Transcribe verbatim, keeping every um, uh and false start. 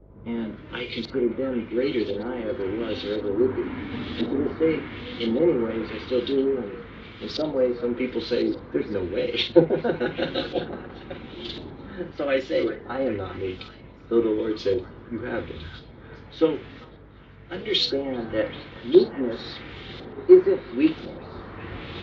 And I considered them greater than I ever was or ever would be. And to this day, in many ways, I still do. And in some ways, some people say, there's no way. So I say, I am not me. Though the Lord said, you have been. So understand that meekness isn't weakness.